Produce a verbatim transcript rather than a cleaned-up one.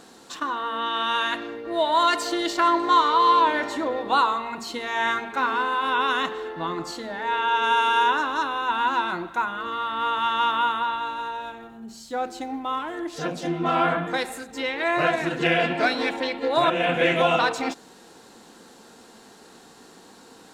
搀我骑上马儿就往前赶，往前赶。小青马儿，小青马儿，快似箭，快似箭，转眼飞过，转眼飞过，大青。